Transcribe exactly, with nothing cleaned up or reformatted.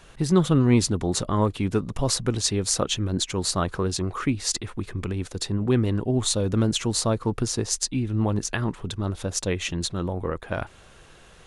It is not unreasonable to argue that the possibility of such a menstrual cycle is increased if we can believe that in women also the menstrual cycle persists even when its outward manifestations no longer occur.